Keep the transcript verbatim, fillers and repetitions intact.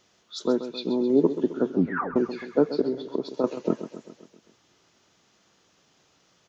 Слава всему миру прекратить фальсификации людской статуты.